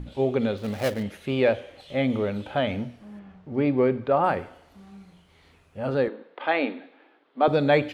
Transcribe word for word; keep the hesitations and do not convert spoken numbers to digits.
organism having fear, anger and pain, we would die. You know, say pain. Mother Nature